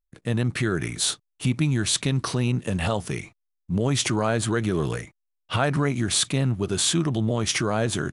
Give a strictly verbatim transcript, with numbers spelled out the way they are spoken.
and impurities, keeping your skin clean and healthy. Moisturize regularly. Hydrate your skin with a suitable moisturizer